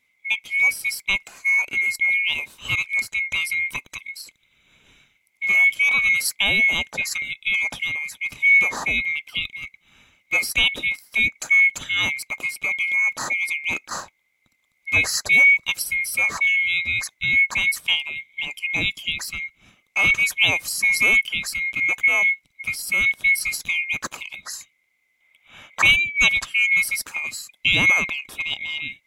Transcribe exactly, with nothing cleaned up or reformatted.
It has a highest number of Holocaust dozen victims. The artillery is all obviously immortalized within the whole mechanism. They started thirteen times because their blood was rich. They still have successful leaders in transforming multiple cases. Others of Suzanne Cason, the nickname, the San Francisco Witch Killers. Then, every time this is cursed, one item for their money.